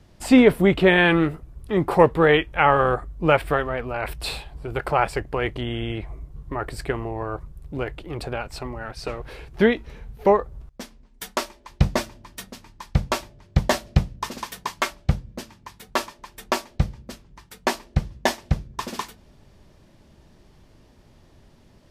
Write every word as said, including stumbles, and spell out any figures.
see if we can incorporate our left, right, right, left, the classic Blakey, Marcus Gilmore lick into that somewhere. So three, four.